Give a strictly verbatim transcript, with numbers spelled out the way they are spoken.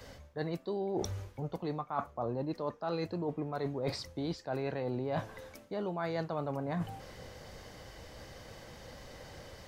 dan itu untuk lima kapal, jadi total itu dua puluh lima ribu X P sekali rally ya. Ya lumayan teman-teman ya.